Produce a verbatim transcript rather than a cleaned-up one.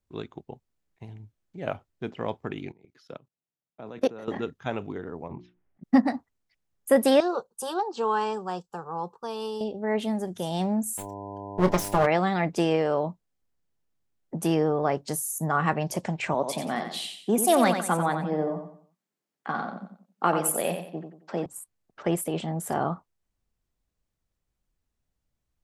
really cool. And yeah, they're all pretty unique. So I like the, the kind of weirder ones. So do you do you enjoy like the role play versions of games with the storyline, or do you do you like just not having to control too much? You, you seem like, like someone, someone who um obviously plays PlayStation, so